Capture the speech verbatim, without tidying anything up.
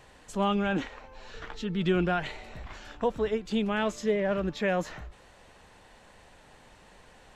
This long run should be doing about hopefully eighteen miles today out on the trails.